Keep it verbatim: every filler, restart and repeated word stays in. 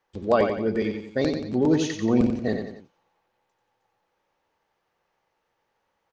white with a faint bluish green tint.